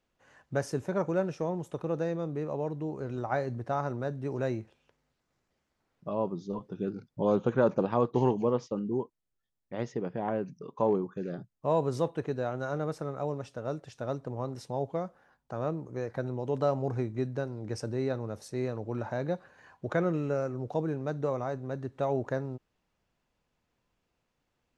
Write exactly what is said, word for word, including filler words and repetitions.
بس الفكرة كلها ان الشغلانة المستقرة دايما بيبقى برضو العائد بتاعها المادي قليل. اه بالظبط كده، هو الفكره انت بتحاول تخرج بره الصندوق بحيث يبقى في عائد قوي وكده يعني. اه بالظبط كده. يعني انا مثلا اول ما اشتغلت اشتغلت مهندس موقع. تمام. كان الموضوع ده مرهق جدا جسديا ونفسيا وكل حاجة. وكان ال- المقابل المادي او العائد المادي بتاعه كان